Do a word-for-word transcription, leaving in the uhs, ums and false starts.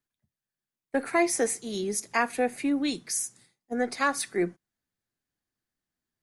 The crisis eased after a few weeks and the task group